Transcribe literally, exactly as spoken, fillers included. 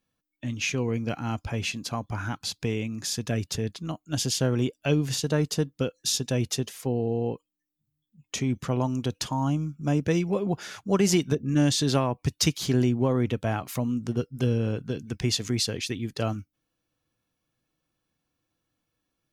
ensuring that our patients are perhaps being sedated, not necessarily over-sedated, but sedated for too prolonged a time, maybe? What what is it that nurses are particularly worried about from the the the, the piece of research that you've done?